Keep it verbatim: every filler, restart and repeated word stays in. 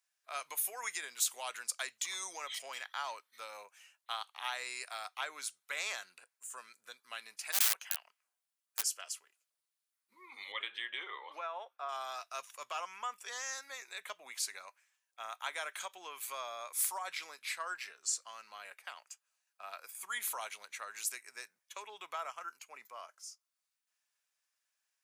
Uh, before we get into Squadrons, I do want to point out, though, uh, I uh, I was banned from the, my Nintendo account this past week. Hmm, what did you do? Well, uh, about a month in, a couple weeks ago, uh, I got a couple of uh, fraudulent charges on my account. Uh, three fraudulent charges that, that totaled about one hundred twenty bucks.